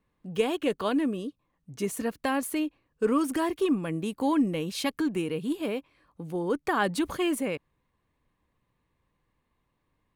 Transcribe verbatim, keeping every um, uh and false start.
Gig economy جس رفتار سے روزگار کی منڈی کو نئی شکل دے رہی ہے وہ تعجب خیز ہے۔